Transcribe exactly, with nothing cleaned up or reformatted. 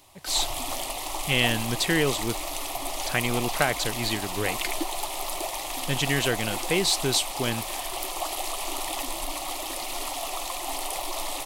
And materials with tiny little cracks are easier to break. Engineers are going to face this when